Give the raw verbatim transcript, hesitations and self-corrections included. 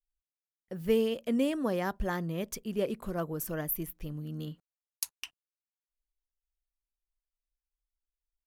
Thĩ nĩ ĩmwe ya planet iria ikoragwo solar system-inĩ.